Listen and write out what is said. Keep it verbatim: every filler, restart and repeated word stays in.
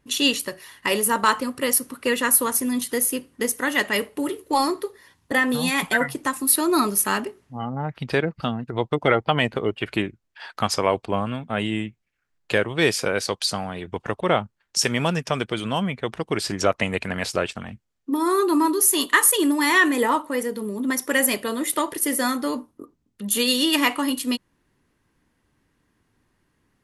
frentista, aí eles abatem o preço porque eu já sou assinante desse, desse projeto. Aí, por enquanto, pra mim Não, é, é o que tá funcionando, sabe? ah, que interessante. Eu vou procurar eu também. Eu tive que cancelar o plano, aí quero ver essa, essa opção aí. Eu vou procurar. Você me manda então depois o nome que eu procuro, se eles atendem aqui na minha cidade também. Mando, mando sim. Assim, não é a melhor coisa do mundo, mas, por exemplo, eu não estou precisando de ir recorrentemente